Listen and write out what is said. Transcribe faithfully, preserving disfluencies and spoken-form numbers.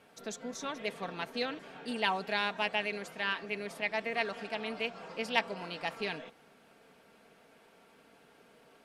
Estos cursos de formación, y la otra pata de nuestra, de nuestra cátedra, lógicamente, es la comunicación.